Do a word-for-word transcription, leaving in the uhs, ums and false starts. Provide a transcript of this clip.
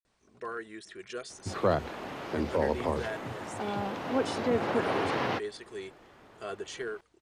bar used to adjust the seat. Crack and fall apart. Uh, what should I put? Basically, uh, the chair